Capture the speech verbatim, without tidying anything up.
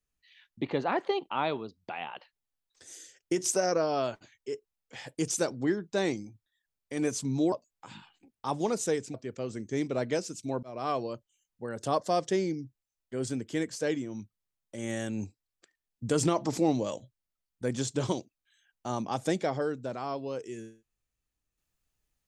Because I think Iowa's bad. It's that uh, it, it's that weird thing, and it's more. I want to say it's not the opposing team, but I guess it's more about Iowa, where a top five team goes into Kinnick Stadium and does not perform well. They just don't. Um, I think I heard that Iowa is